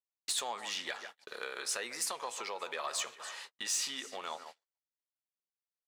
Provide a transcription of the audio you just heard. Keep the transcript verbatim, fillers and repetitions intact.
Ils sont en huit gigas. Euh, ça existe encore ce genre d'aberration. Ici, on est en